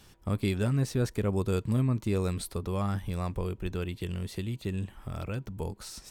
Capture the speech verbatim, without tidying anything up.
Окей, в данной связке работают Neumann T L M сто два и ламповый предварительный усилитель Redbox